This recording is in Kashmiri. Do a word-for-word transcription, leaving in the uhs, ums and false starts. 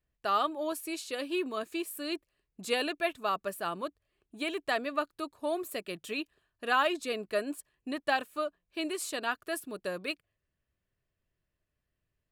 تام اوس یہِ شٲہی معٲفی سۭتۍ جیلہٕ پٮ۪ٹھٕ واپس آمُت ییٚلہِ تمہِ وقتُک ہوم سیکرٹری رائے جینکنز نہِ طرفہٕ ہٕنٛدِس شناختس مُطٲبق۔